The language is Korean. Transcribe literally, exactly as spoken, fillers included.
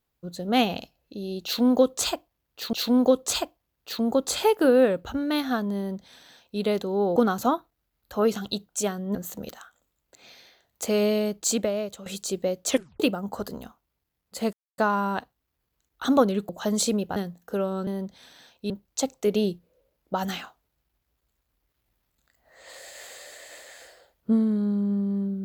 요즘에 이 중고 책, 중, 중고 책, 중고 책을 판매하는 일에도 오고 나서 더 이상 읽지 않습니다. 제 집에, 저희 집에 책들이 많거든요. 제가 한번 읽고 관심이 많은 그런 이 책들이 많아요. 음...